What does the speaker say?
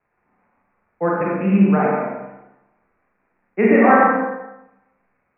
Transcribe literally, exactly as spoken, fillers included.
or to be right? Is it hard?